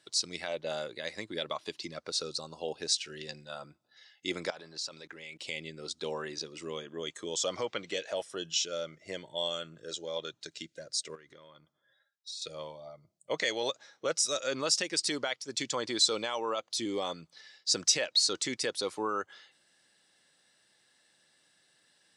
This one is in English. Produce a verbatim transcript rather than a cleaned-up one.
And we had, uh, I think we got about fifteen episodes on the whole history, and um, even got into some of the Grand Canyon, those dories. It was really, really cool. So I'm hoping to get Helfrich, um, him on as well to, to keep that story going. So, um, okay, well, let's, uh, and let's take us to back to the two twenty-two. So now we're up to um, some tips. So two tips. So if we're,